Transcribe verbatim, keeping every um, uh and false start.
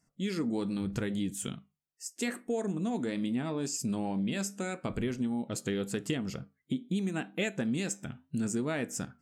ежегодную традицию. С тех пор многое менялось, но место по-прежнему остается тем же. И именно это место называется